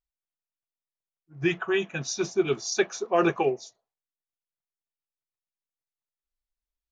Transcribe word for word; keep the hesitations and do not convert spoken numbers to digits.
The decree consisted of six articles.